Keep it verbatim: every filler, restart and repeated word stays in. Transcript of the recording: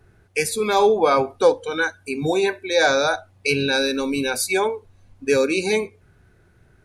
Es una uva autóctona y muy empleada en la denominación de origen